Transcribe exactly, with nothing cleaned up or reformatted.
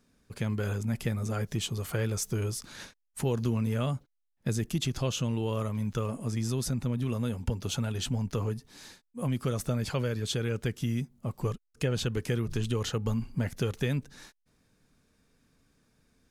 emberhez, ne kelljen az í té-shoz, a fejlesztőhöz fordulnia. Ez egy kicsit hasonló arra, mint az izzó. Szerintem a Gyula nagyon pontosan el is mondta, hogy amikor aztán egy haverja cserélte ki, akkor kevesebbe került és gyorsabban megtörtént.